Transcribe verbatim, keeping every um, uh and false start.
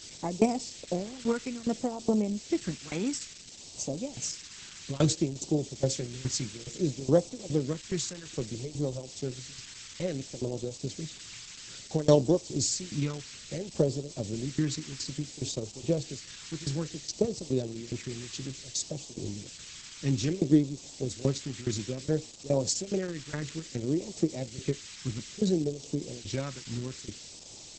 I guess, all working on the problem in different ways. So, yes. Blaustein School Professor Nancy Griff is director of the Rutgers Center for Behavioral Health Services and Criminal Justice Research. Cornell Brooks is C E O and president of the New Jersey Institute for Social Justice, which has worked extensively on reentry initiatives, especially in New York. And Jim McGreevey was once New Jersey governor, now a seminary graduate and reentry advocate with the prison ministry and a job at Newark